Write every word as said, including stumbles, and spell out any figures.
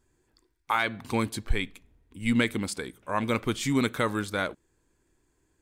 I'm going to pick you make a mistake, or I'm going to put you in a coverage that